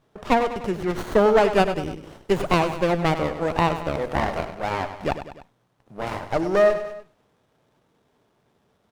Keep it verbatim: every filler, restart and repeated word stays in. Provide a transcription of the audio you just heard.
part because your soul identity is as their mother or as their father. Wow. Yeah. Wow. I love